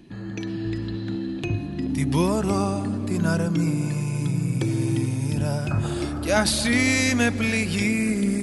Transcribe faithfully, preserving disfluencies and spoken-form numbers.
μπορώ την αρμήρα κι ας είμαι πληγή.